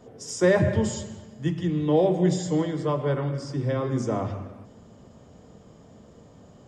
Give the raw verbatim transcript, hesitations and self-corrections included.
certos de que novos sonhos haverão de se realizar.